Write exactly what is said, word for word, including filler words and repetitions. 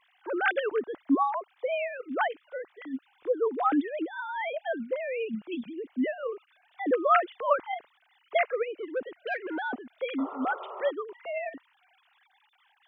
Her mother was a small, fair, white person with a wandering eye, a very devious nose, and a large forehead, decorated with a certain amount of thin, much frizzled hair.